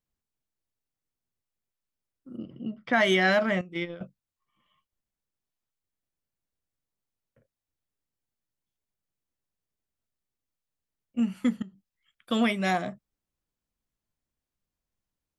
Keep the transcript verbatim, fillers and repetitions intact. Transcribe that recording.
Mm, Caía rendido. Como y nada.